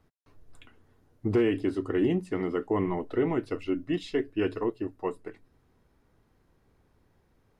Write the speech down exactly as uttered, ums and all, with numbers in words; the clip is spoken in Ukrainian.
Деякі з українців незаконно утримуються вже більш як п'ять років поспіль.